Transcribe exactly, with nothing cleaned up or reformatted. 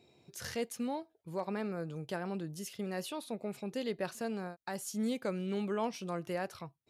traitement, voire même donc carrément de discrimination, sont confrontées les personnes assignées comme non blanches dans le théâtre ?